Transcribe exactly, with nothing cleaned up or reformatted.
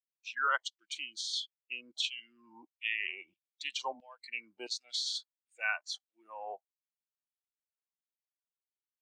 your expertise into a digital marketing business that will